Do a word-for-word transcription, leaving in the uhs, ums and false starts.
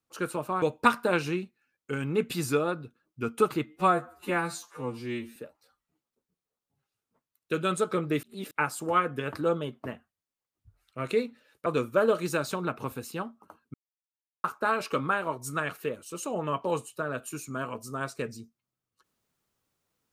ce que tu vas faire, tu vas partager un épisode de tous les podcasts que j'ai faits. Je te donne ça comme défi à soi d'être là maintenant. OK? Je parle de valorisation de la profession. Partage que Mère Ordinaire fait. C'est ça, on en passe du temps là-dessus sur Mère Ordinaire, ce qu'elle dit.